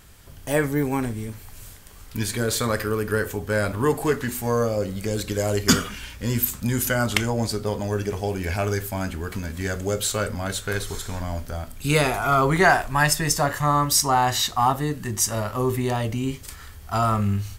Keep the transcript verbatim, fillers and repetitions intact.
Every one of you. These guys sound like a really grateful band. Real quick before uh, you guys get out of here, any f new fans or the old ones that don't know where to get a hold of you, how do they find you? Where can they, do you have a website, MySpace? What's going on with that? Yeah, uh, we got myspace dot com slash Ovid. It's uh, O V I D. Um,